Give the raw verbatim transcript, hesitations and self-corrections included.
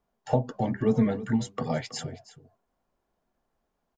Pop- und Rhythm-and-Blues-Bereich zu.